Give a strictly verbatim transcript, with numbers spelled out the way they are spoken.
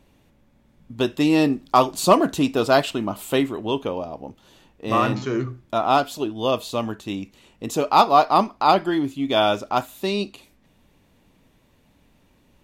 but then I, Summer Teeth is actually my favorite Wilco album. And mine too. I absolutely love Summer Teeth, and so I like. I'm. I agree with you guys. I think